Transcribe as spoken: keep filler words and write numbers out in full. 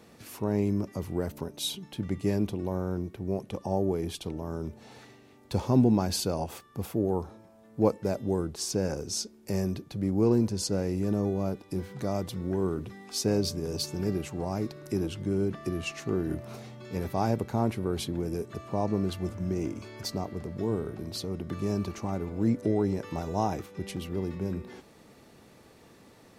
frame of reference, to begin to learn, to want to always to learn, to humble myself before what that word says, and to be willing to say, you know what, if God's word says this, then it is right, it is good, it is true. And if I have a controversy with it, the problem is with me. It's not with the word. And so to begin to try to reorient my life, which has really been